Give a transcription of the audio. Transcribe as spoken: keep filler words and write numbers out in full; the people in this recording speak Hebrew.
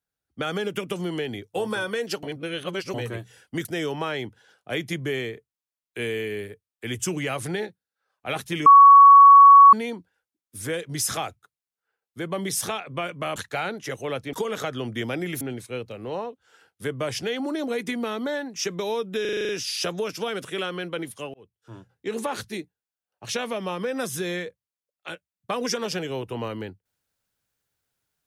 מאמן יותר טוב ממני, או מאמן שקוראים לרחבי שלומני. מפני יומיים הייתי באליצור יבנה, הלכתי ליום ומשחק. ובמשחק, במחקן, שיכול להתאים, כל אחד לומדים, אני לפני נבחרת הנוער, ובשני אימונים ראיתי מאמן שבעוד שבוע, שבועיים התחיל לאמן בנבחרות. הרווחתי. עכשיו, המאמן הזה, פעם ראשונה שאני רואה אותו מאמן.